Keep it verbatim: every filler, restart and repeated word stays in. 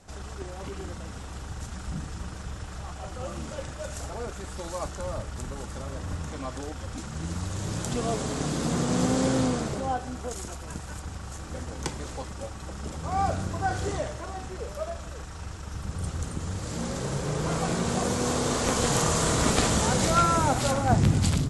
Давай вот здесь стол оставил, когда вот сразу все надолго. Ладно, не буду. А, подожди, подожди, подожди. Ага, давай.